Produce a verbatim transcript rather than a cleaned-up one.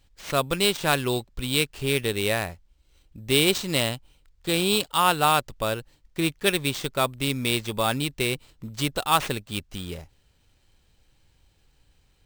सभनें शा लोकप्रिय खेढ रेहा ऐ, देश नै केईं हालात पर क्रिकट विश्व कप दी मेजबानी ते जित्त हासल कीती ऐ।